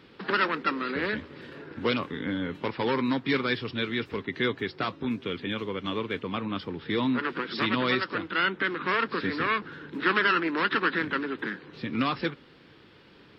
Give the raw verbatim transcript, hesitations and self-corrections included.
¿Puede aguantarme, eh? Bueno, eh, por favor, no pierda esos nervios porque creo que está a punto el señor gobernador de tomar una solución. Bueno, pues si no esta... contra antes mejor, pues sí, si sí. no, yo me da lo mismo, ocho por ciento, mire usted. Sí, no acepto...